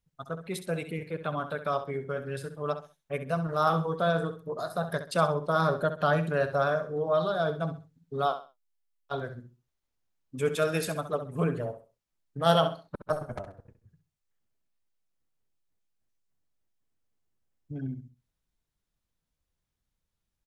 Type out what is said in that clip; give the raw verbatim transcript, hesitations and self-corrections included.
मतलब किस तरीके के टमाटर का आप उपयोग करते हैं? जैसे थोड़ा एकदम लाल होता है, जो थोड़ा सा कच्चा होता है, हल्का टाइट रहता है, वो वाला, या एकदम लाल, जो जल्दी से मतलब घुल जाए, नरम? हम्म।